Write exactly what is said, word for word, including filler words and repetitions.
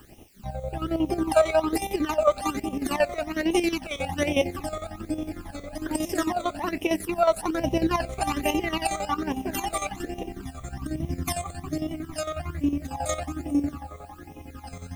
Herkes yuvasına döner sana döner.